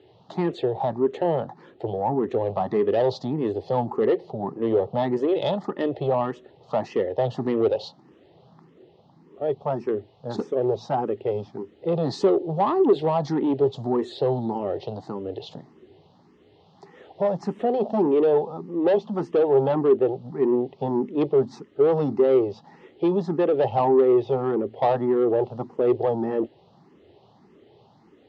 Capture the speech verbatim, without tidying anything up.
Cancer had returned. For more, we're joined by David Elstein. He's the film critic for New York Magazine and for N P R's Fresh Air. Thanks for being with us. My pleasure. It's so, on a sad occasion. It is. So why was Roger Ebert's voice so large in the film industry? Well, it's a funny thing. You know, most of us don't remember that in, in Ebert's early days, he was a bit of a hellraiser and a partier, went to the Playboy Mansion.